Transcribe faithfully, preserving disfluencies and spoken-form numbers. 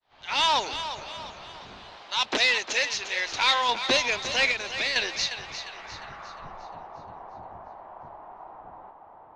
Oh! Not paying attention here. Tyrone Bigham's taking advantage.